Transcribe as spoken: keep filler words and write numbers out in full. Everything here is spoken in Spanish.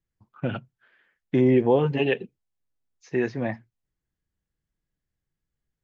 Y vos, ya, ya- sí, decime.